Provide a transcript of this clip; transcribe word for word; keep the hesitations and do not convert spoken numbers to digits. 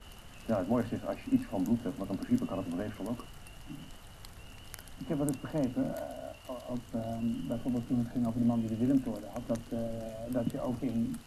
Ja, het mooiste is als je iets van bloed hebt, want in principe kan het een weefsel ook. Ik heb wat ik begrepen, uh, ook, uh, bijvoorbeeld toen het ging over de man die de Willemtoren had, dat, uh, dat je ook in